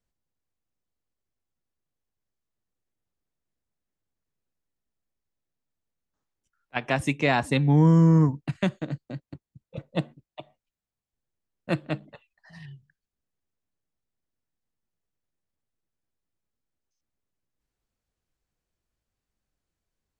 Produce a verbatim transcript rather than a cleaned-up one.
Acá sí que hace mu.